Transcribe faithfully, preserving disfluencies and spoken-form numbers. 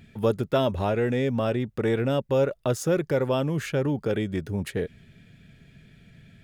વધતાં ભારણે મારી પ્રેરણા પર અસર કરવાનું શરૂ કરી દીધું છે.